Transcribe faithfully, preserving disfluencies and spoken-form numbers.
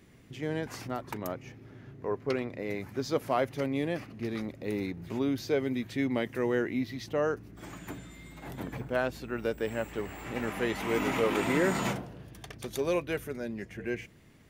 Units, not too much, but we're putting a, this is a five ton unit, getting a Blue seventy-two Micro Air Easy Start. The capacitor that they have to interface with is over here. So it's a little different than your traditional